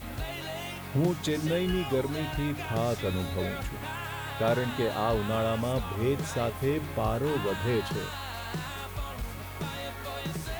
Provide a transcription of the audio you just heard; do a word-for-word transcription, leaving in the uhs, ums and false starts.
હું ચેન્નઈની ગરમીથી થાક અનુભવું છું, કારણ કે આ ઉનાળામાં ભેજ સાથે પારો વધે છે.